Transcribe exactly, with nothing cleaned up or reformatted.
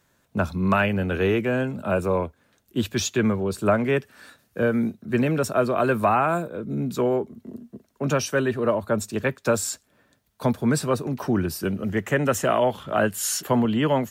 nach meinen Regeln. Also ich bestimme, wo es lang geht. Ähm, wir nehmen das also alle wahr, ähm, so unterschwellig oder auch ganz direkt, dass Kompromisse was Uncooles sind. Und wir kennen das ja auch als Formulierung